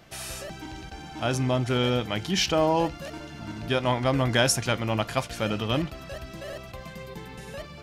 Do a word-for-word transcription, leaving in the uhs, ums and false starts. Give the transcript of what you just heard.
Eisenmantel, Magiestaub. Wir, hat noch, wir haben noch ein Geisterkleid mit noch einer Kraftquelle drin.